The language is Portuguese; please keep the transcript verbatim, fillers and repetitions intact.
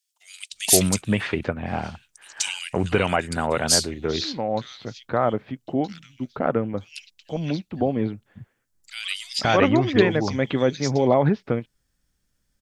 Ficou muito bem feita, né? a- o drama ali na hora, né, dos dois. Nossa, cara, ficou do caramba. Ficou muito bom mesmo. Cara, Agora e o vamos ver, né, jogo? como é que vai desenrolar o restante.